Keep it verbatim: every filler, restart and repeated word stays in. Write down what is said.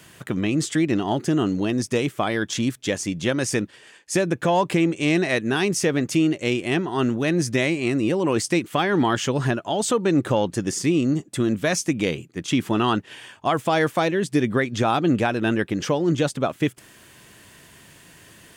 of Main Street in Alton on Wednesday, Fire Chief Jesse Jemison said the call came in at nine seventeen a.m. on Wednesday, and the Illinois State Fire Marshal had also been called to the scene to investigate. The chief went on, "Our firefighters did a great job and got it under control in just about fifty